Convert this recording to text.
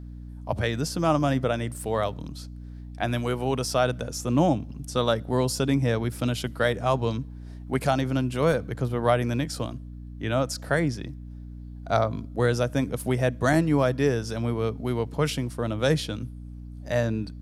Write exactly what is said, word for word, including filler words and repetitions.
I'll pay you this amount of money, but I need four albums. And then we've all decided that's the norm. So like we're all sitting here, we finish a great album, we can't even enjoy it because we're writing the next one. You know, it's crazy. Um, whereas I think if we had brand new ideas and we were we were pushing for innovation, and